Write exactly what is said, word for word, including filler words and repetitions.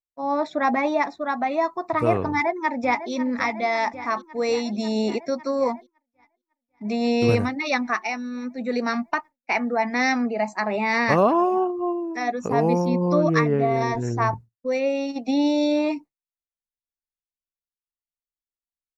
Oh, Surabaya. Surabaya aku terakhir Betul. kemarin ngerjain ada subway di itu tuh. Di Gimana? mana yang K M tujuh lima empat, K M dua puluh enam di rest area. Oh, Terus habis itu oh, ya, ya, ada ya, ya, ya. subway di